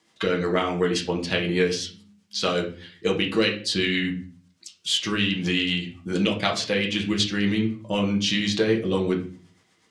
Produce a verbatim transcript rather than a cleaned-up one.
going around, really spontaneous. So it'll be great to stream the, the knockout stages we're streaming on Tuesday, along with